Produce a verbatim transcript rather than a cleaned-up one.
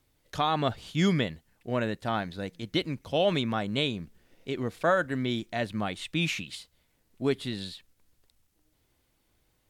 comma, human one of the times. Like, it didn't call me my name. It referred to me as my species, which is